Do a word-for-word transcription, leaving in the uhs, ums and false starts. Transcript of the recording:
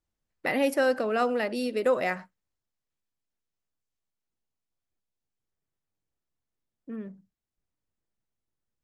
Bạn hay chơi cầu lông là đi với đội à? Ừ.